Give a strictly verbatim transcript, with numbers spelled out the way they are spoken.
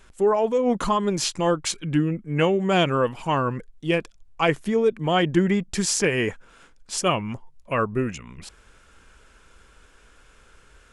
For although common snarks do no manner of harm, yet I feel it my duty to say, some are boojums.